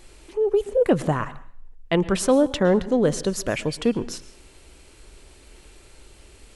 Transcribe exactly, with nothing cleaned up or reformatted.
What do we think of that? And Priscilla turned to the list of special students.